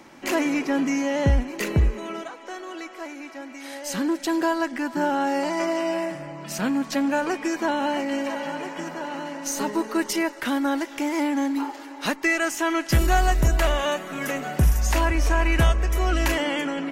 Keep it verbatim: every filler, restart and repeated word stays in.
कही जांदी है रातां नूं लिखाई जांदी है सानू चंगा लगदा है सानू चंगा लगदा है सब कुछ अखां नाल कहना नहीं है तेरा सानू चंगा लगदा कुड़े सारी सारी रात कोल रहना।